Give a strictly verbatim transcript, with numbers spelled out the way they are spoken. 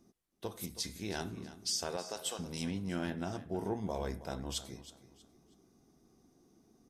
Toki txikian, zaratatxo niminoena burrunba baita noski.